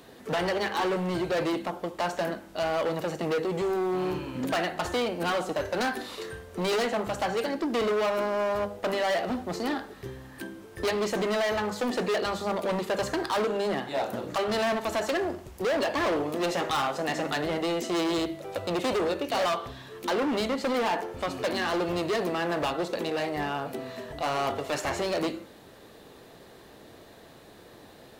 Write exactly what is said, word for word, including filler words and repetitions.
banyaknya alumni juga di fakultas dan uh, universitas yang dia tuju, hmm. banyak pasti ngaruh sih, karena nilai sama prestasi kan itu di luar penilaian, apa? Maksudnya yang bisa dinilai langsung, bisa dilihat langsung sama universitas kan alumninya. Ya, kalau nilai sama prestasi kan dia nggak tahu di S M A, misalnya S M A-nya di si individu, tapi kalau alumni dia bisa lihat prospeknya alumni dia gimana, bagus nggak nilainya, uh, prestasi nggak di